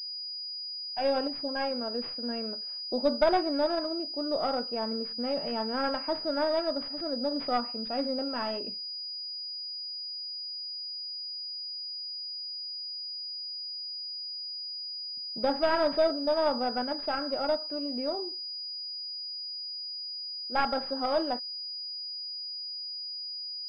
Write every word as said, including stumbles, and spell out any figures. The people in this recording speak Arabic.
ايوه لسه نايمه لسه نايمه. وخد بالك ان انا نومي كله ارق، يعني مش نايمه، يعني انا انا حاسه ان انا نايمه بس حاسه ان دماغي صاحي مش عايز ينام معايا. ده فعلا سبب ان انا ما بنامش، عندي ارق طول اليوم. لا بس هقول لك،